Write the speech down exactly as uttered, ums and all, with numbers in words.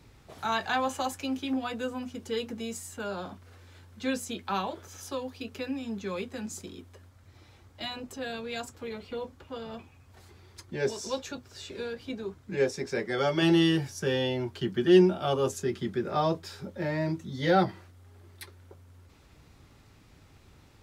I, I was asking him why doesn't he take this uh, jersey out so he can enjoy it and see it. And uh, we ask for your help. Uh, yes. What, what should sh uh, he do? Yes, exactly. There are many saying keep it in, others say keep it out, and yeah.